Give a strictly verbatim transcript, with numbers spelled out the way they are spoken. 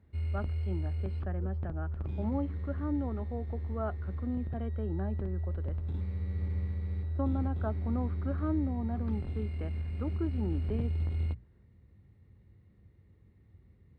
ワクチンが接種されましたが、重い副反応の報告は確認されていないということです。そんな中、この副反応などについて独自にデータ